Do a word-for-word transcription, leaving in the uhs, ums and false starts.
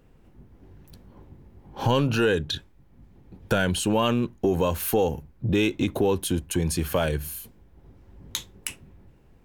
one hundred times one over four dey equal to twenty-five.